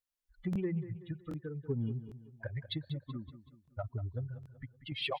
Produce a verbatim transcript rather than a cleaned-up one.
Sting లేని విద్యుత్ పరికరంతో కనెక్ట్ చేసినప్పుడు నాకు నిజంగా పిచ్చి షాక్.